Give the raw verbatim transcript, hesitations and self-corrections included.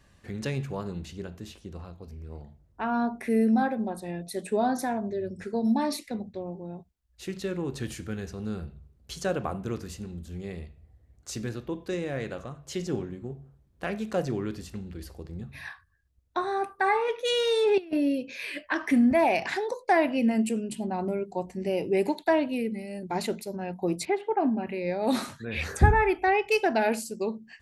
굉장히 좋아하는 음식이란 뜻이기도 하거든요. 아, 그 말은 맞아요. 제가 좋아하는 사람들은 그것만 시켜 먹더라고요. 실제로 제 주변에서는 피자를 만들어 드시는 분 중에 집에서 또띠아에다가 치즈 올리고 딸기까지 올려 드시는 분도 있었거든요. 아, 딸기. 아, 근데 한국 딸기는 좀 전 안 어울릴 것 같은데 외국 딸기는 맛이 없잖아요. 거의 채소란 말이에요. 네. 차라리 딸기가 나을 수도.